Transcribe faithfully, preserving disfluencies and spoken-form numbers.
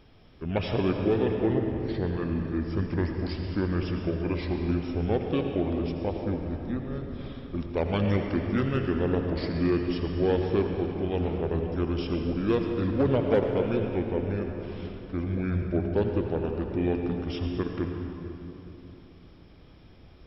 Más adecuadas, bueno, pues son el, el Centro de Exposiciones y Congresos Lienzo Norte, por el espacio que tiene, el tamaño que tiene, que da la posibilidad de que se pueda hacer con todas las garantías de seguridad, el buen aparcamiento también, que es muy importante para que todo aquel que se acerque